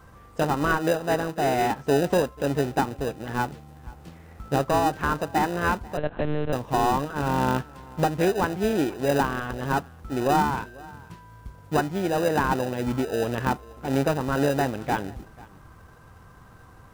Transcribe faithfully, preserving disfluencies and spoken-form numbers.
จะสามารถเลือกได้ตั้งแต่สูงสุดจนถึงต่ำสุดนะครับแล้วก็ time stamp นะครับก็จะเป็นในเรื่องของอ่าบันทึกวันที่เวลานะครับหรือว่าวันที่และเวลาลงในวิดีโอนะครับอันนี้ก็สามารถเลือกได้เหมือนกัน